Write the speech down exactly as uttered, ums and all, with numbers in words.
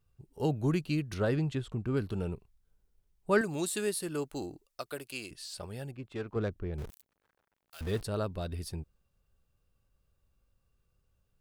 ఓ గుడికి డ్రైవింగ్ చేసుకుంటూ వెళ్తున్నాను, వాళ్ళు మూసివేసే లోపు అక్కడికి సమయానికి చేరుకోలేకపోయాను, అదే చాలా బాధేసింది.